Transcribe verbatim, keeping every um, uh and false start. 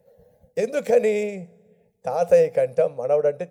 ఎందుకని? తాతయ్య కంట మనవడంటే